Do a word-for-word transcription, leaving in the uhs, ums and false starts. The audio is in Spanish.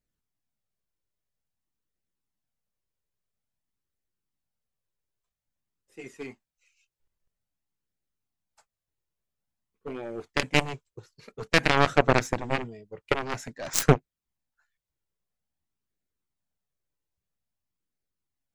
Sí, sí. Como usted tiene, usted trabaja para servirme, ¿por qué no me hace caso?